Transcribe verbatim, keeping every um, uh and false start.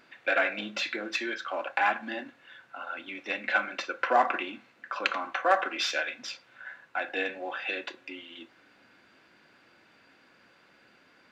that I need to go to is called Admin. Uh, you then come into the property, click on Property Settings. I then will hit the